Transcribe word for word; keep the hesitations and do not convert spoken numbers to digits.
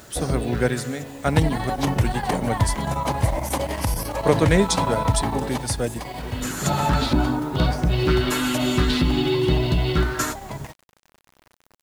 Obsahuje vulgarizmy a není vhodný pro děti a mladistvé. Proto nejdříve připoutejte své děti.